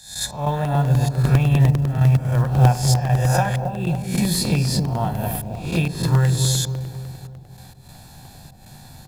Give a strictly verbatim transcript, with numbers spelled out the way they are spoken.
Falling onto the green and going to the left side. It's actually, you see someone, eight words.